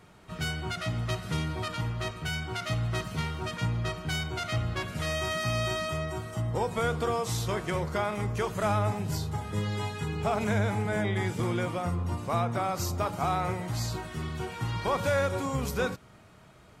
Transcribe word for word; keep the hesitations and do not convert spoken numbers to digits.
Ο Πέτρος, ο Γιώχαν και ο Φραντς ανέμελοι δούλευαν πάντα στα τάγκς. Ποτέ τους δεν